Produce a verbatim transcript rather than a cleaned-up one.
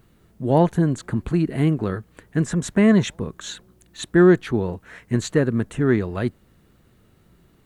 Walton's Complete Angler, and some Spanish books, spiritual instead of material, light